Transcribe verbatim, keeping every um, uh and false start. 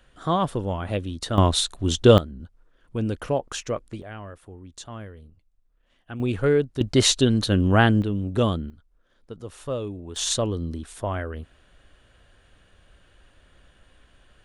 Half of our heavy task was done when the clock struck the hour for retiring, and we heard the distant and random gun that the foe was sullenly firing.